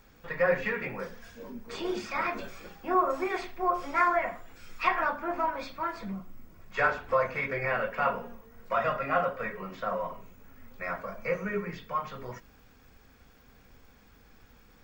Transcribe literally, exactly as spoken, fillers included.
To go shooting with. Gee, Sergeant, you're a real sport and no error. How can I prove I'm responsible? Just by keeping out of trouble, by helping other people and so on. Now, for every responsible